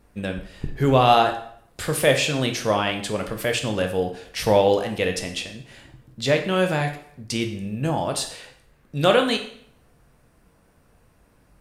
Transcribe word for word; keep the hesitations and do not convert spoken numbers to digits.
them who are professionally trying to, on a professional level, troll and get attention. Jake Novak did not, not only